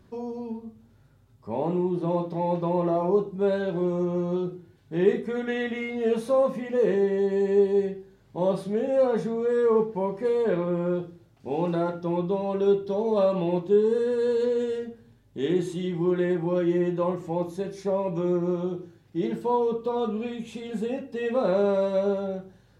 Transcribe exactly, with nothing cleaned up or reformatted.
Quand nous entrons dans la haute mer et que les lignes sont filées, on se met à jouer au poker en attendant le temps à monter. Et si vous les voyez dans le fond de cette chambre, ils font autant de bruit qu'ils étaient vingt.